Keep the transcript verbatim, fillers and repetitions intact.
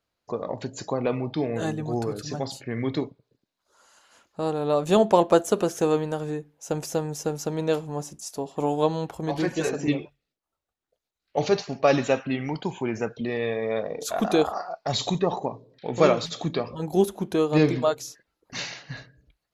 Quoi- En fait, c'est quoi la moto en Ah, les gros? motos euh, C'est quoi ce automatiques. plus moto? Oh là là, viens, on parle pas de ça parce que ça va m'énerver. Ça me, ça me, ça me- ça m'énerve, moi, cette histoire. Genre, vraiment, au premier En fait, degré, ça- ça m'énerve. c'est en fait, faut pas les appeler une moto, faut les appeler euh, Scooter. un, un scooter quoi. Ouais, Voilà, un scooter. un gros scooter, un Bien vu. T-Max.